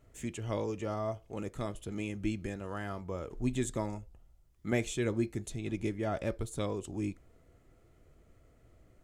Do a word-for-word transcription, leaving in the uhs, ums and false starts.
future hold, y'all, when it comes to me and B being around. But we just gonna make sure that we continue to give y'all episodes week